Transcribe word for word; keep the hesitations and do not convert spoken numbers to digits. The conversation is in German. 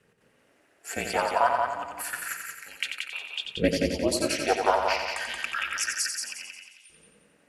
Für Japan wurden fünf U-Boote gebaut, welche im russisch-japanischen Krieg eingesetzt wurden.